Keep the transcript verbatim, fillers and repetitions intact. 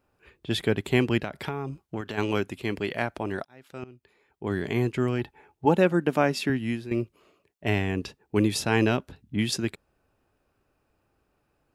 Just go to Cambly dot com or download the Cambly app on your iPhone or your Android, whatever device you're using. And when you sign up, use the